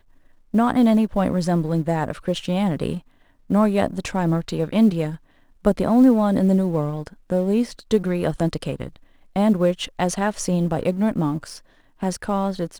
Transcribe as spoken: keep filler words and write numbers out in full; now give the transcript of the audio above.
not in any point resembling that of Christianity, nor yet the Trimurti of India, but the only one in the New World, the least degree authenticated, and which, as half seen by ignorant monks, has caused its